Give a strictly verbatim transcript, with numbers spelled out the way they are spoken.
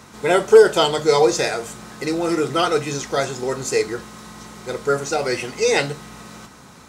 We're going to have a prayer time like we always have. Anyone who does not know Jesus Christ as Lord and Savior, got a prayer for salvation. And